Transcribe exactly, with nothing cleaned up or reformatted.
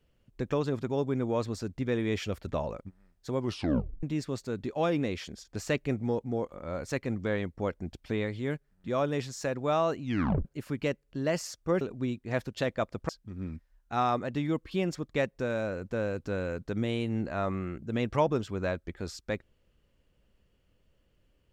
the closing of the gold window was was a devaluation of the dollar. So what we're sure this was the, the oil nations, the second more, more uh, second very important player here. The oil nations said, well, yeah. if we get less per, we have to check up the price. Mm-hmm. Um, and the Europeans would get the the the the main um, the main problems with that, because back